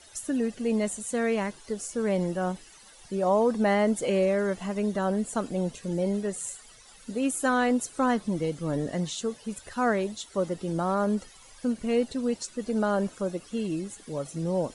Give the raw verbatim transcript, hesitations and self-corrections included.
absolutely necessary act of surrender, the old man's air of having done something tremendous. These signs frightened Edwin and shook his courage, for the demand, compared to which the demand for the keys was naught.